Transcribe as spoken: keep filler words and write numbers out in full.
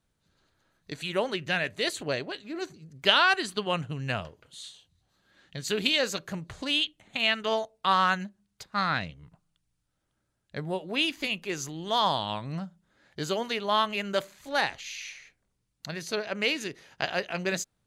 If you'd only done it this way, what you know, God is the one who knows. And so he has a complete handle on time. And what we think is long is only long in the flesh. And it's so amazing. I, I, I'm going to